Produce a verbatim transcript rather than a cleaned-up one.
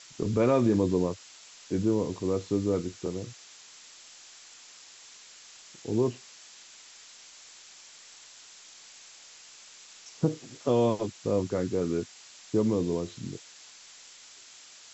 Ben alayım o zaman. Dedim o kadar söz verdik sana. Olur. Tamam tamam kanka hadi. Yapma o zaman şimdi.